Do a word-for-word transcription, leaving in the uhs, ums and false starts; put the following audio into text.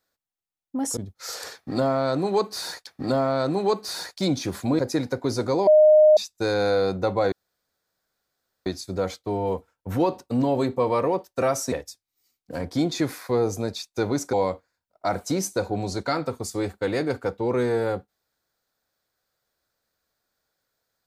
Мы... А, ну вот, а, ну вот, Кинчев. Мы хотели такой заголовок добавить сюда, что вот новый поворот трассы пять. Кинчев, значит, высказал о артистах, о музыкантах, о своих коллегах, которые